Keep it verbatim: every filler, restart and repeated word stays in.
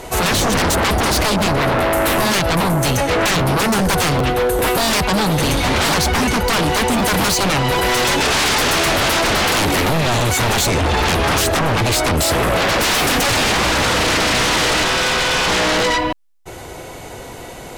Flash dell'aspetto Skyviewer. Mappamondi, el nuevo Andatón. Mappamondi, l'espai d'actualitat internacional. Nova informació. Estona a distància.